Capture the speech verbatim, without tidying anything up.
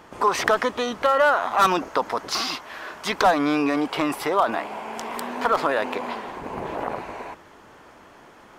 こう仕掛けていたらアムッとポチ。次回人間に転生はない。ただそれだけ。